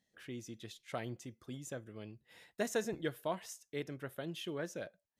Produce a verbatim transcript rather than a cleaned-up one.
crazy just trying to please everyone. This isn't your first Edinburgh Fringe show, is it?